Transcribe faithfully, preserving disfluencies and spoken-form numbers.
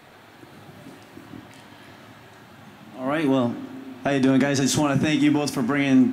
All right, well, how you doing, guys? I just want to thank you both for bringing